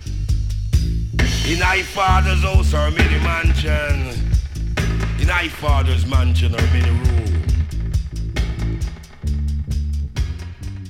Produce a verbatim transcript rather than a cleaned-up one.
In thy father's house are many mansions. In thy father's mansion are many rooms.